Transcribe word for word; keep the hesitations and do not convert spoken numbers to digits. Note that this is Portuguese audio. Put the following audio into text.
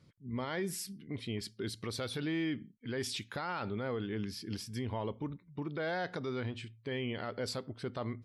Mas, enfim, esse, esse processo ele, ele é esticado, né? Ele, ele, ele se desenrola por, por décadas. A gente tem a, essa, o que você está